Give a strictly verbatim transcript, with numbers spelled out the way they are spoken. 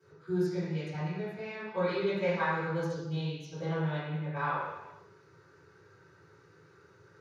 who's gonna be attending their fam, or even if they have, like, a list of names, but they don't know anything about